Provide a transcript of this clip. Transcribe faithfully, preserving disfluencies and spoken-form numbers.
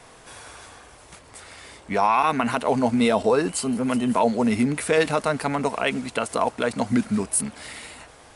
Ja, man hat auch noch mehr Holz und wenn man den Baum ohnehin gefällt hat, dann kann man doch eigentlich das da auch gleich noch mitnutzen.